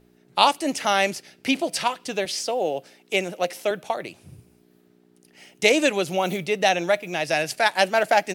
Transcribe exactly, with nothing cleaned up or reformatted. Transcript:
Oftentimes, people talk to their soul in like third party. David was one who did that and recognized that. As, fa- as a matter of fact, in